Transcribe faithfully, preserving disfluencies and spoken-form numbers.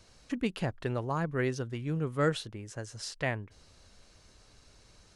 should be kept in the libraries of the universities as a standard.